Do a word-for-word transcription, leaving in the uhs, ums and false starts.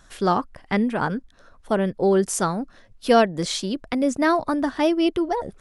flock and run for an old sow, cured the sheep, and is now on the highway to wealth.